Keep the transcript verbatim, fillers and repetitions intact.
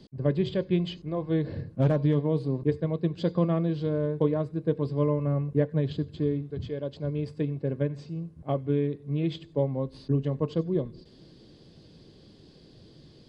dwadzieścia pięć nowych radiowozów. Jestem o tym przekonany, że pojazdy te pozwolą nam jak najszybciej docierać na miejsce interwencji, aby nieść pomoc ludziom potrzebującym.